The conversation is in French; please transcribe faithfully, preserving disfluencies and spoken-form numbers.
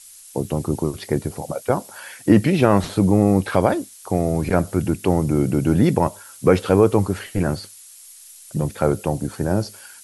en tant que coach qualité formateur. Et puis, j'ai un second travail. Quand j'ai un peu de temps de, de, de libre, bah, je travaille en tant que freelance. Donc, je travaille en tant que freelance